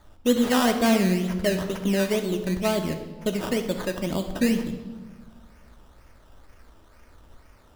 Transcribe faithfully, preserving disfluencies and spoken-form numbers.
This is our binary encode system already complied with for the sake of certain alterations.